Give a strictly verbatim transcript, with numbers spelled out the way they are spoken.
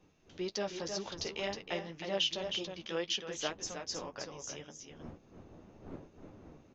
Später versuchte er, einen Widerstand gegen die deutsche Besatzung zu organisieren.